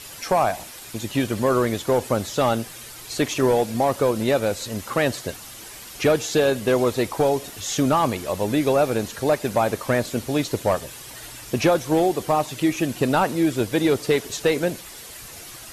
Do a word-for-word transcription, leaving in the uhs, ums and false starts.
trial. He's accused of murdering his girlfriend's son, six-year-old Marco Nieves, in Cranston. Judge said there was a, quote, tsunami of illegal evidence collected by the Cranston Police Department. The judge ruled the prosecution cannot use a videotaped statement